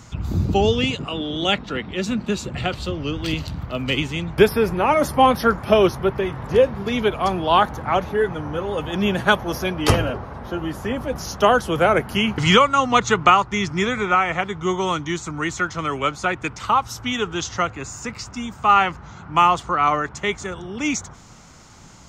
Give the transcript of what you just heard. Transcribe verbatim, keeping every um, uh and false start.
fully electric. Isn't this absolutely amazing? This is not a sponsored post, but they did leave it unlocked out here in the middle of Indianapolis, Indiana. Should we see if it starts without a key? If you don't know much about these, neither did I. I had to Google and do some research on their website. The top speed of this truck is sixty-five miles per hour. It takes at least